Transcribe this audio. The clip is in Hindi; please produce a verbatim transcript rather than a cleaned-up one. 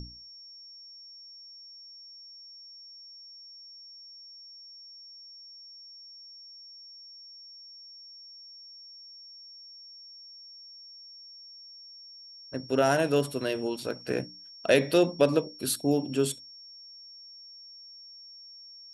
नहीं, पुराने दोस्त तो नहीं भूल सकते। एक तो मतलब स्कूल जो